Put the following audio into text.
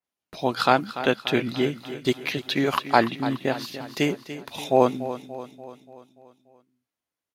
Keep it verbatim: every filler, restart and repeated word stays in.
Programme d'ateliers d'écriture à l'université Brown.